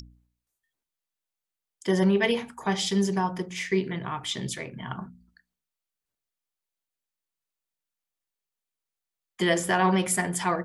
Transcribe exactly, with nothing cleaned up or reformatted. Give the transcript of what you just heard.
Does anybody have questions about the treatment options right now? Does that all make sense how we're